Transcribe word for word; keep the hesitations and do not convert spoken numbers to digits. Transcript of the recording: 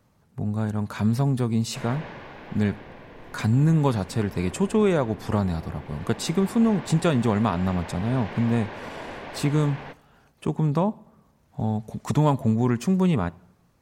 뭔가 이런 감성적인 시간을 갖는 것 자체를 되게 초조해하고 불안해하더라고요. 그러니까 지금 수능 진짜 이제 얼마 안 남았잖아요. 근데 지금 조금 더 어, 고, 그동안 공부를 충분히 마,